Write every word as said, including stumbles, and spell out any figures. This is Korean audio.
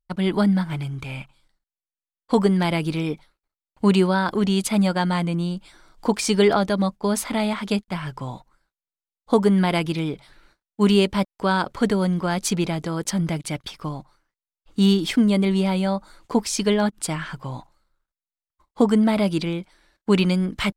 답을 원망하는데, 혹은 말하기를 우리와 우리 자녀가 많으니 곡식을 얻어먹고 살아야 하겠다 하고, 혹은 말하기를 우리의 밭과 포도원과 집이라도 전닥 잡히고 이 흉년을 위하여 곡식을 얻자 하고, 혹은 말하기를 우리는 밭